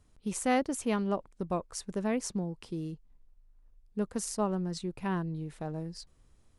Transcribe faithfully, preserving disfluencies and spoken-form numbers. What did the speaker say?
he said as he unlocked the box with a very small key. "Look as solemn as you can, you fellows."